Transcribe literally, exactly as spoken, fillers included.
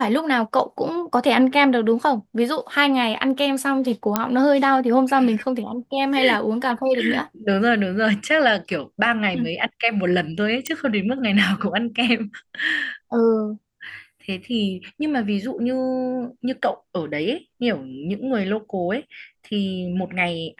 phải lúc nào cậu cũng có thể ăn kem được đúng không? Ví dụ hai ngày ăn kem xong thì cổ họng nó hơi đau thì hôm sau mình không thể ăn kem hay là uống cà phê được nữa. Đúng rồi, đúng rồi, chắc là kiểu ba ngày Ừ. mới ăn kem một lần thôi ấy, chứ không đến mức ngày nào cũng ăn kem. Ừ. Thế thì nhưng mà ví dụ như như cậu ở đấy ấy, nhiều những người local ấy thì một ngày